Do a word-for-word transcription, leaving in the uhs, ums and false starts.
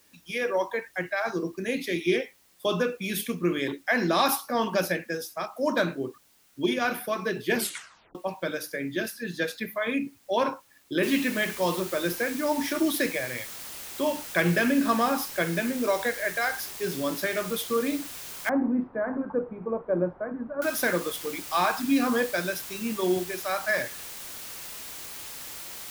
ये rocket attack रुकने चाहिए for the piece to prevail. And last का उनका सेंटेंस था quote unquote, we are for the just of Palestine, just is justified और legitimate cause of Palestine, जो हम शुरू से कह रहे हैं। तो condemning Hamas, condemning rocket attacks is one side of the story, and we stand with the people of Palestine is the other side of the story. आज भी हमें पैलेस्तीनी लोगों के साथ है।